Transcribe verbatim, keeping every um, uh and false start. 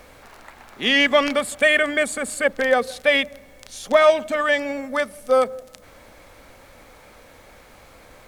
Even the state of Mississippi, a state sweltering with the